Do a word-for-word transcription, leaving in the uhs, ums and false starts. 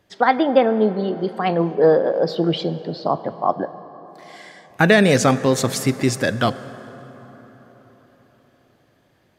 Flooding, then only we, we find a, a solution to solve the problem. Are there any examples of cities that adopt